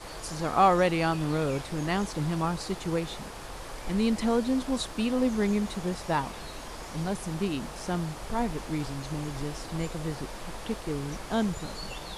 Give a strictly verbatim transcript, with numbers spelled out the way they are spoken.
Officers are already on the road to announce to him our situation, and the intelligence will speedily bring him to this valley, unless indeed some private reasons may exist to make a visit particularly unpleasant.